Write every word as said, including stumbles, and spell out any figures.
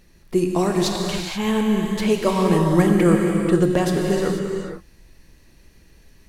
The artist can take on and render to the best of his or